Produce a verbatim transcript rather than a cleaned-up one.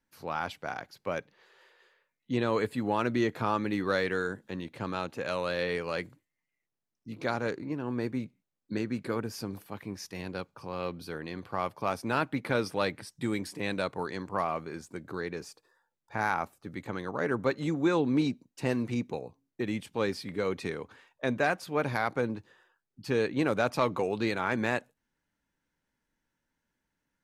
flashbacks. But, you know, if you want to be a comedy writer and you come out to L A, like, you gotta, you know, maybe maybe go to some fucking stand-up clubs or an improv class. Not because like doing stand-up or improv is the greatest path to becoming a writer, but you will meet ten people at each place you go to. And that's what happened to, you know, that's how Goldie and I met.